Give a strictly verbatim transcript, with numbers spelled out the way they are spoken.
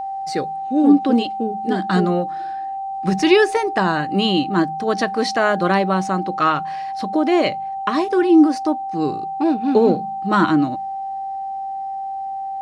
ですよ。本当になあの物流センターに、まあ、到着したドライバーさんとかそこでアイドリングストップを、うんうんうんまああの